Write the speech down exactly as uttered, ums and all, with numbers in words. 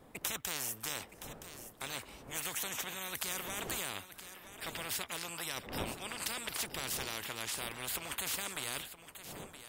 Kepez'de hani yüz doksan üç bin liralık yer vardı ya, kaparası alındı yaptım. Onun tam bitişik parseli arkadaşlar burası, muhteşem bir yer.